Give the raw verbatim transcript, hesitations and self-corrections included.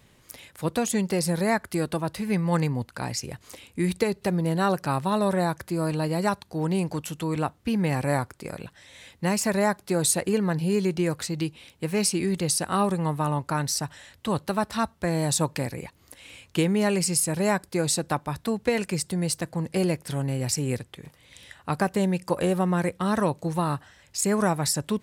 Fotosynteesin reaktiot ovat hyvin monimutkaisia. Yhteyttäminen alkaa valoreaktioilla ja jatkuu niin kutsutuilla pimeäreaktioilla. Näissä reaktioissa ilman hiilidioksidi ja vesi yhdessä auringonvalon kanssa tuottavat happea ja sokeria. Kemiallisissa reaktioissa tapahtuu pelkistymistä, kun elektroneja siirtyy. Akateemikko Eeva-Mari Aro kuvaa seuraavassa tutkimuksessa